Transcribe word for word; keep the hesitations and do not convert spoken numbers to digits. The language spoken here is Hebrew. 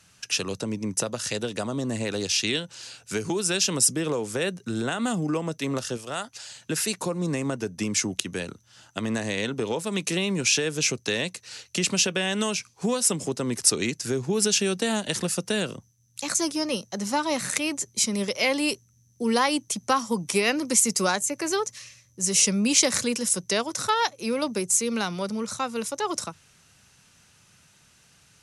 כשלא תמיד נמצא בחדר, גם המנהל הישיר, והוא זה שמסביר לעובד למה הוא לא מתאים לחברה, לפי כל מיני מדדים שהוא קיבל. המנהל ברוב המקרים יושב ושותק, כי משאבי האנוש הוא הסמכות המקצועית, והוא זה שיודע איך לפטר. איך זה הגיוני? הדבר היחיד שנראה לי אולי טיפה הוגן בסיטואציה כזאת, זה שמי שהחליט לפטר אותך, יהיו לו ביצים לעמוד מולך ולפטר אותך.